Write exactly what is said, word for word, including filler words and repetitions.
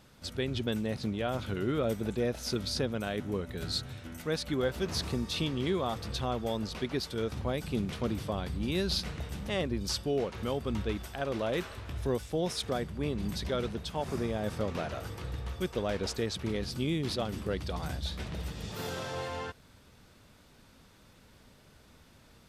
It's Benjamin Netanyahu over the deaths of seven aid workers. Rescue efforts continue after Taiwan's biggest earthquake in twenty-five years. And in sport, Melbourne beat Adelaide for a fourth straight win to go to the top of the A F L ladder. With the latest S B S News, I'm Greg Dyett.